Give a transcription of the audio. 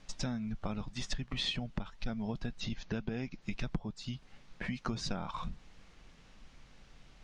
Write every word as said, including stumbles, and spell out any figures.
Distinguent par leur distribution par cames rotatives Dabeg et Caprotti, puis Cossard.